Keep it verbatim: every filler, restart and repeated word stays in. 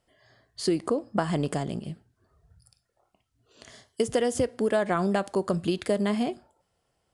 सुई को बाहर निकालेंगे। इस तरह से पूरा राउंड आपको कंप्लीट करना है।